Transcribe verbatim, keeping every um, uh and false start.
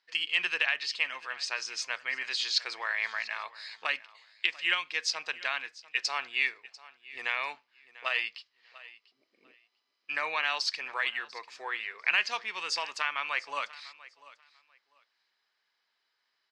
At the end of the day, I just can't overemphasize this enough. Maybe this is just because where I am right now. Like, if you don't get something done, it's it's on you. You know, like. No one else can write your book for you. And I tell people this all the time. I'm like, look,